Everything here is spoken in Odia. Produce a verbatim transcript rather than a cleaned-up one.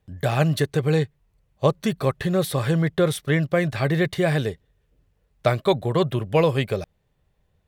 ଡାନ୍ ଯେତେବେଳେ ଅତି କଠିନ ଶହେ ମିଟର ସ୍ପ୍ରିଣ୍ଟ ପାଇଁ ଧାଡ଼ିରେ ଠିଆ ହେଲେ, ତାଙ୍କ ଗୋଡ଼ ଦୁର୍ବଳ ହୋଇଗଲା।